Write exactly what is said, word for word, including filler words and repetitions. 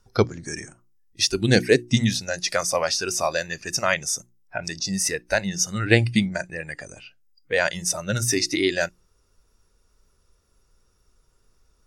kabul görüyor. İşte bu nefret din yüzünden çıkan savaşları sağlayan nefretin aynısı. Hem de cinsiyetten insanın renk pigmentlerine kadar veya insanların seçtiği eylem